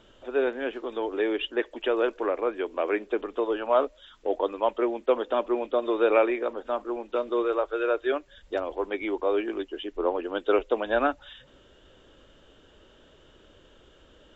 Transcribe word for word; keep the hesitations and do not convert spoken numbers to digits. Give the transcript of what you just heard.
Cuando le, le he escuchado a él por la radio, me habré interpretado yo mal, o cuando me han preguntado, me estaban preguntando de la Liga, me estaban preguntando de la Federación, y a lo mejor me he equivocado yo y lo he dicho sí, pero vamos, yo me he enterado esta mañana.